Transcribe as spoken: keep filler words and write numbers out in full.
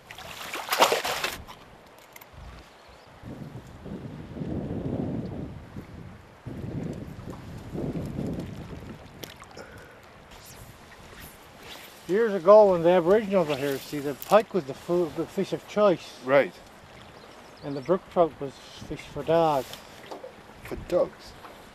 Years ago, when the Aboriginals were here, see, the pike was the food, the fish of choice. Right. And the brook trout was fish for dogs. For dogs?